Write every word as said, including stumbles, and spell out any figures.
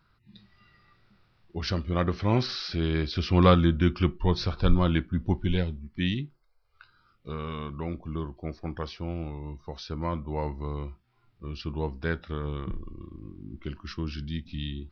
au championnat de France. Ce sont là les deux clubs certainement les plus populaires du pays. Euh, donc leurs confrontations euh, forcément doivent, euh, se doivent d'être euh, quelque chose, je dis, qui,